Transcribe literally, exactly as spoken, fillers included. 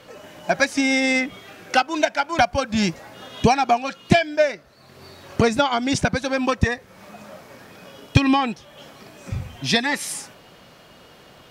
Et puis si Kabunda Kabunda podi, toi na bango tembe. Président Amis, t'as pas même beauté. Tout le monde, jeunesse.